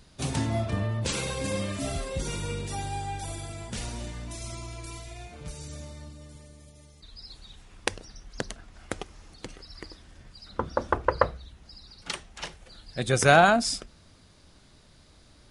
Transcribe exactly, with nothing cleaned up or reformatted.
اجازه است؟